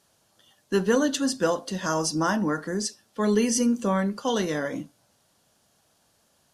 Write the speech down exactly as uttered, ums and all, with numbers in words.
The village was built to house mine workers for Leasingthorne Colliery.